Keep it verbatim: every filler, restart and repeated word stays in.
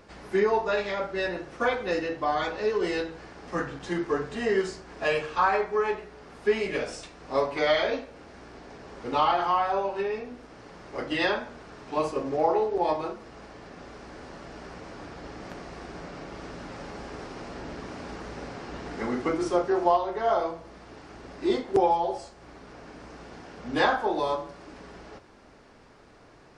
feel they have been impregnated by an alien to produce a hybrid fetus. Okay? Benai Elohim, again, plus a mortal woman. And we put this up here a while ago, equals Nephilim